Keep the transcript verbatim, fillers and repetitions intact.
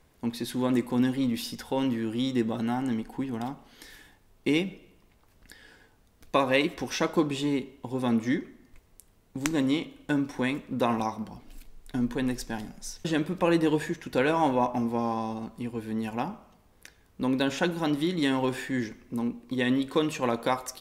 Donc c'est souvent des conneries, du citron, du riz, des bananes, mes couilles, voilà. Et pareil, pour chaque objet revendu, vous gagnez un point dans l'arbre, un point d'expérience. J'ai un peu parlé des refuges tout à l'heure, on va, on va y revenir là. Donc dans chaque grande ville, il y a un refuge. Donc il y a une icône sur la carte